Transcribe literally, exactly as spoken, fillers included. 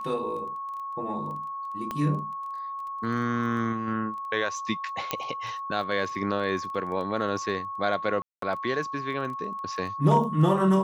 todo como líquido. Mmm, Pegastick. No, Pegastick no es súper bueno. Bueno, no sé. Para, pero para la piel específicamente, no sé. No, no, no, no.